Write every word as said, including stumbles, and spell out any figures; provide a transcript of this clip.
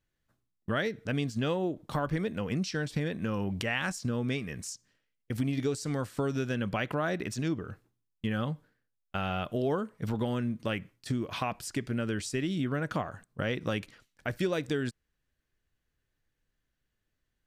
right? That means no car payment, no insurance payment, no gas, no maintenance. If we need to go somewhere further than a bike ride, it's an Uber, you know? Uh, or if we're going like to hop, skip another city, you rent a car, right? Like, I feel like there's